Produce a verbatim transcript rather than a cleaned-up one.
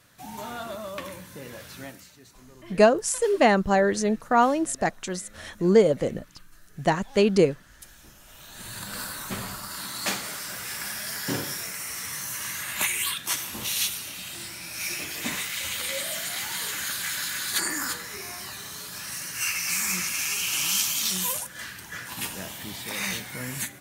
Ghosts and vampires and crawling specters live in it. That they do.